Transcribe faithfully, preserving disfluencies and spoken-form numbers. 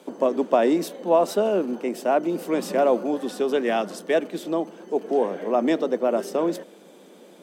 do país possa, quem sabe, influenciar alguns dos seus aliados. Espero que isso não ocorra. Eu lamento a declaração.